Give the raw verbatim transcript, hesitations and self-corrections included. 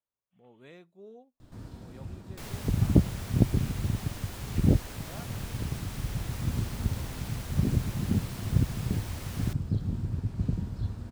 뭐 외고, 뭐 영재고.